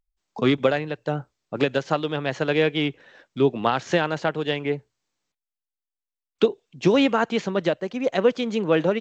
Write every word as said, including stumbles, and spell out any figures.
कोई बड़ा नहीं लगता। अगले दस सालों में हमें ऐसा लगेगा कि लोग मार्स से आना स्टार्ट हो जाएंगे। तो जो ये बात ये समझ जाता है कि ये एवर चेंजिंग वर्ल्ड और